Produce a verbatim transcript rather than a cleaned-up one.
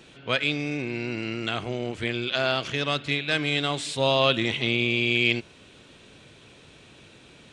وإنه في الآخرة لمن الصالحين.